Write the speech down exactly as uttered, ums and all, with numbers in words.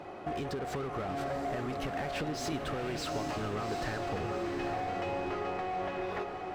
into the photograph, and we can actually see tourists walking around the temple.